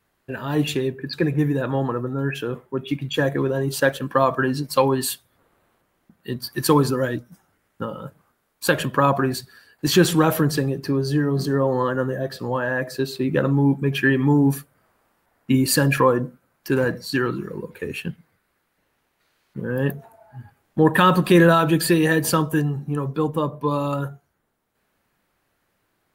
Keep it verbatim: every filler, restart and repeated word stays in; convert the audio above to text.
an eye shape, it's going to give you that moment of inertia, which you can check it with any section properties. It's always, it's it's always the right uh, section properties. It's just referencing it to a zero zero line on the X and Y axis. So you got to move, make sure you move the centroid to that zero zero location. All right. More complicated objects, say you had something, you know, built up, uh,